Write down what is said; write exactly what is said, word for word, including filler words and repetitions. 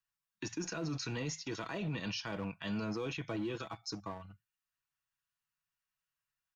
Es ist also zunächst Ihre eigene Entscheidung, eine solche Barriere abzubauen.